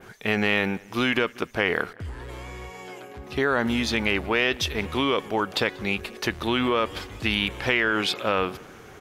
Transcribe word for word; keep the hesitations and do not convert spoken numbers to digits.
and then glued up the pair. Here I'm using a wedge and glue up board technique to glue up the pairs of